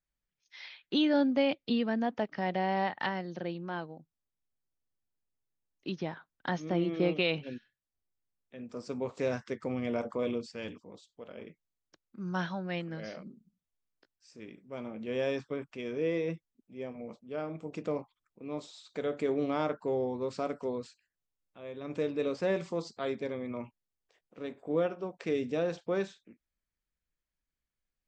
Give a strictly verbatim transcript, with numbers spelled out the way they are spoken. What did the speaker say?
y donde iban a atacar a- al Rey Mago. Y ya, hasta ahí Mm, llegué. en- entonces vos quedaste como en el arco de los elfos, por ahí, Más o menos. creo. Sí, bueno, yo ya después quedé, digamos, ya un poquito, unos, creo que un arco o dos arcos adelante del de los elfos, ahí terminó. Recuerdo que ya después